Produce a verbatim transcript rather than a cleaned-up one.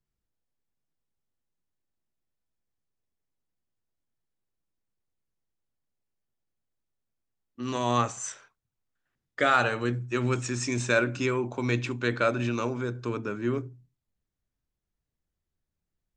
Nossa. Cara, eu vou, eu vou ser sincero que eu cometi o pecado de não ver toda, viu?